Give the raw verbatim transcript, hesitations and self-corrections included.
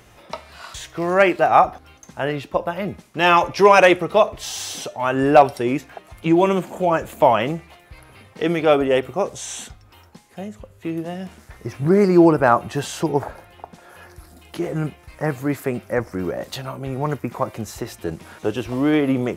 Scrape that up and then you just pop that in. Now, dried apricots, I love these. You want them quite fine. In we go with the apricots. Okay, there's quite a few there. It's really all about just sort of getting everything everywhere. Do you know what I mean? You want to be quite consistent. So just really mix